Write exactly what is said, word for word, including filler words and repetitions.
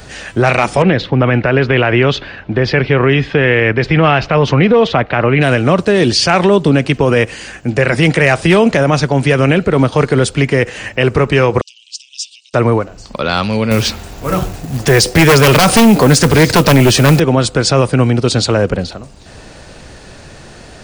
Las razones fundamentales del adiós de Sergio Ruiz, eh, destino a Estados Unidos, a Carolina del Norte, el Charlotte, un equipo de, de recién creación, que además ha confiado en él, pero mejor que lo explique el propio protagonista. ¿Qué tal? Muy buenas. Hola, muy buenos. Bueno, te despides del Racing con este proyecto tan ilusionante como has expresado hace unos minutos en sala de prensa, ¿no?